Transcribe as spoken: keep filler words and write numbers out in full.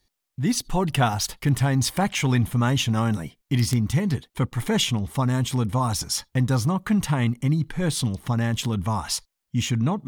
This podcast contains factual information only. It is intended for professional financial advisors and does not contain any personal financial advice. You should not